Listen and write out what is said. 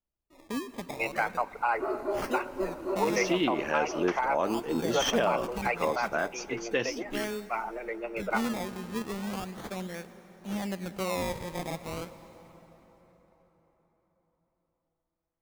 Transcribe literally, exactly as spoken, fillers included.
The sea has lived on in this shell because that's its destiny.